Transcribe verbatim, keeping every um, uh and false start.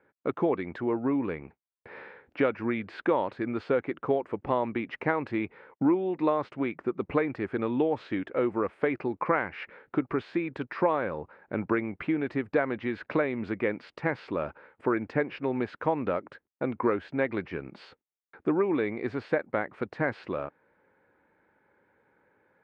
according to a ruling. Judge Reed Scott in the Circuit Court for Palm Beach County ruled last week that the plaintiff in a lawsuit over a fatal crash could proceed to trial and bring punitive damages claims against Tesla for intentional misconduct and gross negligence. The ruling is a setback for Tesla.